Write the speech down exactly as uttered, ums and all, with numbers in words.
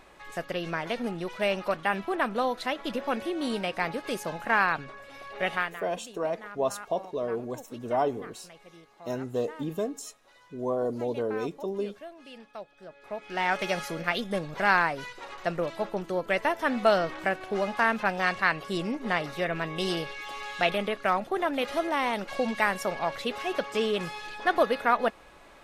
สตรีหมายเลขหนึ่งยูเครนกดดันผู้นำโลกใช้อิทธิพลที่มีในการยุติสงครามFast track was popular with the drivers, and the events were moderately เครื่องบินตกเกือบครบแล้วแต่ยังสูญหายอีกหนึ่งรายตำรวจควบคุมตัวเกรตา ทันเบิร์กประท้วงต้านพลังงานถ่านหินในเยอรมนีไบเดนเรียกร้องผู้นำเนเธอร์แลนด์คุมการส่งออกชิปให้กับจีนและบทวิเคราะห์